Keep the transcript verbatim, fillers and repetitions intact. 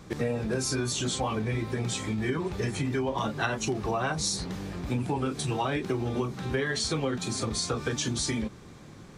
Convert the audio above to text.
And this is just one of many things you can do. If you do it on actual glass and hold it to the light, it will look very similar to some stuff that you've seen